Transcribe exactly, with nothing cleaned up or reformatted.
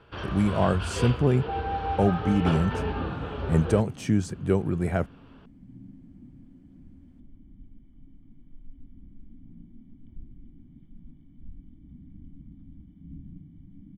We are simply obedient and don't choose, don't really have